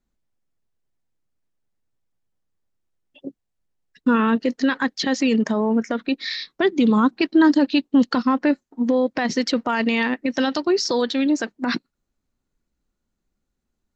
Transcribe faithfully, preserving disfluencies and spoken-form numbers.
हाँ, कितना अच्छा सीन था वो, मतलब कि पर दिमाग कितना था कि कहाँ पे वो पैसे छुपाने हैं, इतना तो कोई सोच भी नहीं सकता।